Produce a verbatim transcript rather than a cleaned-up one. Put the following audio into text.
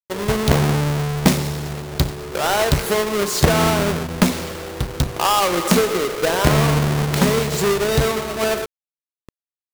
Right from the start, oh, we took it down, caged it in with